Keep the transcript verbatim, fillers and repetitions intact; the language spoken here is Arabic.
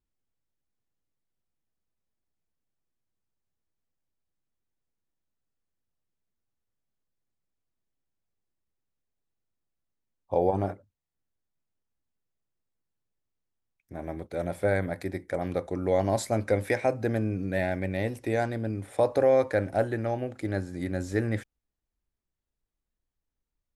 هو انا انا مت... انا فاهم اكيد الكلام ده كله. انا اصلا كان في حد من من عيلتي يعني من فترة كان قال لي ان هو ممكن ينز- ينزلني